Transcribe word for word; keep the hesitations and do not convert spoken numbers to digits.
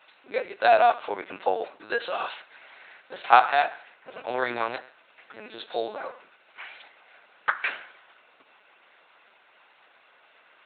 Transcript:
We gotta get that off before we can pull this off. This top hat has an O-ring on it, and it just pulls out.